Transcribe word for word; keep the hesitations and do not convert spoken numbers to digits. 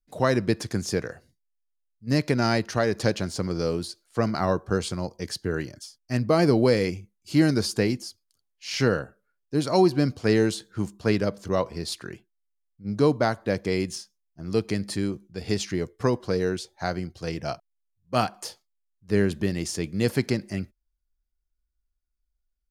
quite a bit to consider. Nick and I try to touch on some of those from our personal experience. And by the way, here in the States, sure, there's always been players who've played up throughout history. You can go back decades and look into the history of pro players having played up. But there's been a significant and